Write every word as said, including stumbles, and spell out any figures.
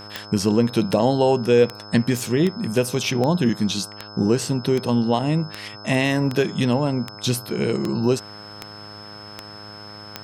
There's a link to download the M P three if that's what you want, or you can just listen to it online and, you know, and just uh, listen.